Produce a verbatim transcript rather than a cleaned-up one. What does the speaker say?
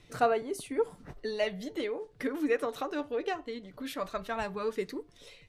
Travailler sur la vidéo que vous êtes en train de regarder. Du coup, je suis en train de faire la voix off et tout.